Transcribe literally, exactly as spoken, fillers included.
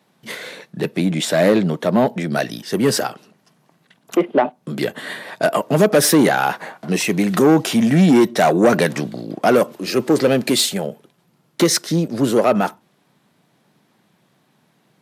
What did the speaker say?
Des pays du Sahel, notamment du Mali. C'est bien ça? C'est cela. Bien. Euh, on va passer à M. Bilgo, qui lui est à Ouagadougou. Alors, je pose la même question. Qu'est-ce qui vous aura marqué?